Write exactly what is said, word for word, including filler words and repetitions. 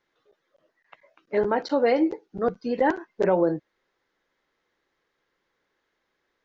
El matxo vell no tira però ho entén.